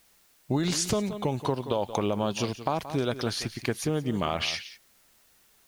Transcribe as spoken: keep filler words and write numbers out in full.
Williston concordò con la maggior parte della classificazione di Marsh.